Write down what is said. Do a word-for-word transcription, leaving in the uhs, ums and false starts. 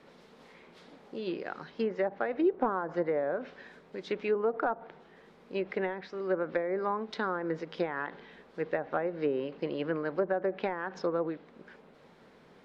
Yeah, he's F I V positive, which if you look up, you can actually live a very long time as a cat with F I V. You can even live with other cats, although we